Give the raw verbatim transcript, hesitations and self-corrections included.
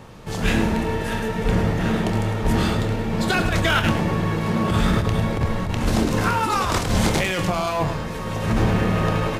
Stop the gun! Hey there, pal.